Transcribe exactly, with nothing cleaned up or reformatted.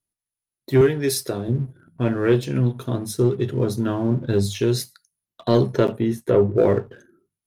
During this time, on regional council it was known as just Alta Vista Ward.